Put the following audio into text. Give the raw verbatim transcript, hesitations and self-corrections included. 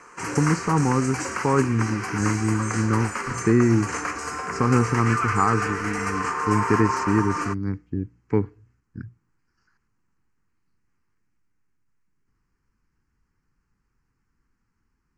como os famosos fogem disso, né? De, de não ter só relacionamento raso e ou interesseiro, assim, né? Porque, pô,